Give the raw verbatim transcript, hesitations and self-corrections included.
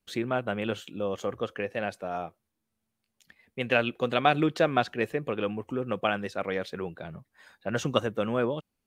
Sigmar también los, los orcos crecen hasta... Mientras contra más luchan, más crecen porque los músculos no paran de desarrollarse nunca, ¿no? O sea, no es un concepto nuevo.